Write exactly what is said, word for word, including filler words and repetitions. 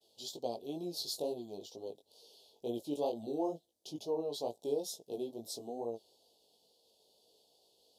just about any sustaining instrument. And if you'd like more tutorials like this, and even some more